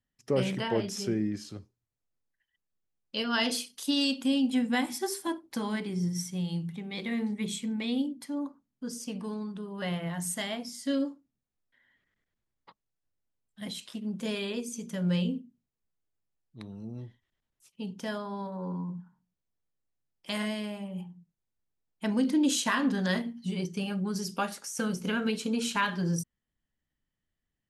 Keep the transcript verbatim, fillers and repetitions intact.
Tu acha que pode ser Verdade. isso? Eu acho que tem diversos fatores, assim. Primeiro é o investimento, o segundo é acesso, acho que interesse também. Hum, Então, é, é muito nichado, né? Tem alguns esportes que são extremamente nichados.